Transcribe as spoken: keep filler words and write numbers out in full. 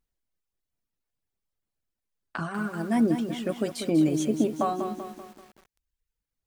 啊，那你平时会去哪些地方？